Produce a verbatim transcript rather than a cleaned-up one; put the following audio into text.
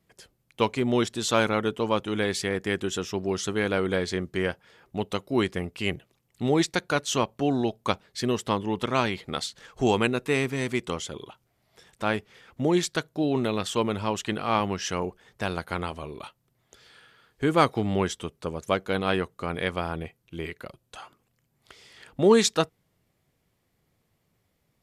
Toki muistisairaudet ovat yleisiä ja tietyissä suvuissa vielä yleisimpiä, mutta kuitenkin. Muista katsoa pullukka, sinusta on tullut raihnas, huomenna T V Vitosella. Tai muista kuunnella Suomen hauskin aamushow tällä kanavalla. Hyvä kun muistuttavat, vaikka en aiokkaan evääni liikauttaa. Muista